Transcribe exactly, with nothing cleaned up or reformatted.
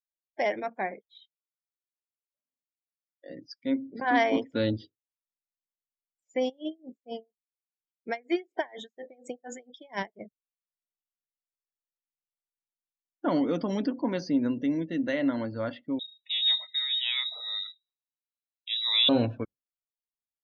Espera uma parte. É, isso que é, isso que é Mas, importante. sim, sim. Mas e estágio? Você pensa em fazer em que área? Não, eu tô muito no começo ainda, não tenho muita ideia não, mas eu acho que eu... Não, foi